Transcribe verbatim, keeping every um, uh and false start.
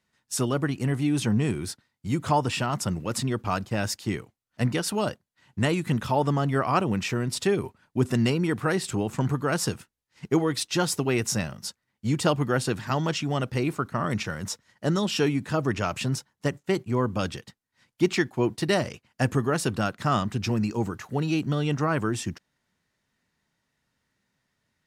Celebrity interviews or news, you call the shots on what's in your podcast queue. And guess what? Now you can call them on your auto insurance too with the Name Your Price tool from Progressive. It works just the way it sounds. You tell Progressive how much you want to pay for car insurance, and they'll show you coverage options that fit your budget. Get your quote today at Progressive dot com to join the over twenty-eight million drivers who...